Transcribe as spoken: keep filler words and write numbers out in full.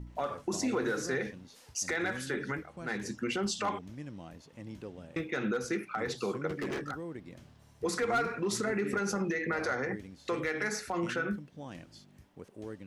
और उसी वजह से स्कैनफ स्टेटमेंट अपना एग्जीक्यूशन स्टॉप के अंदर सिर्फ हाई स्टोर करके देगा। उसके बाद दूसरा डिफरेंस हम देखना चाहे तो गेटएस फंक्शन